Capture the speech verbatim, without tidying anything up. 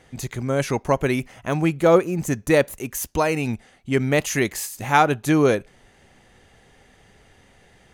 into commercial property, and we go into depth explaining your metrics, how to do it,